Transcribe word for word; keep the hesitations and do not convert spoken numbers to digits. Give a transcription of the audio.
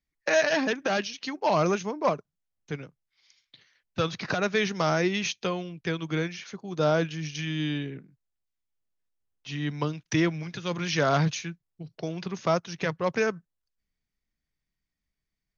é a realidade de que uma hora elas vão embora, entendeu? Tanto que cada vez mais estão tendo grandes dificuldades de, de manter muitas obras de arte por conta do fato de que a própria